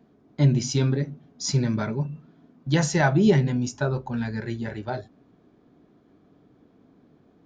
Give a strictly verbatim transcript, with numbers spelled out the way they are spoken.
En diciembre, sin embargo, ya se había enemistado con la guerrilla rival.